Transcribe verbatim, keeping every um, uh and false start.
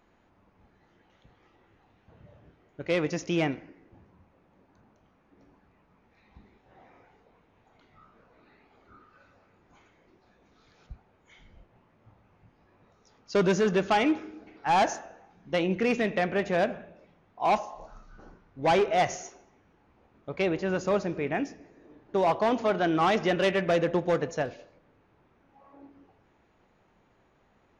okay, which is T n. So this is defined as the increase in temperature of Y S, okay, which is the source impedance, to account for the noise generated by the two port itself.